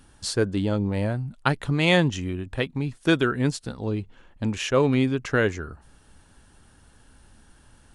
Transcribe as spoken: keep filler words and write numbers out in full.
said the young man, "I command you to take me thither instantly, and to show me the treasure."